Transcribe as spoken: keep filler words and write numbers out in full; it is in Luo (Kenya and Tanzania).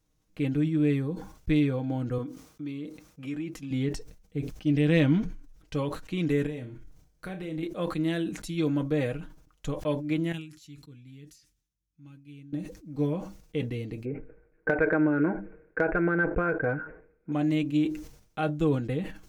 kendo yueyo piyo mondo mi girit liet e kinde rem to ok kinde rem. Ka dendi ok nyal tiyo maber to ok ginyal chiko liet ma gin go e dendgi. Kata kamano, kata mana paka manigi adhonde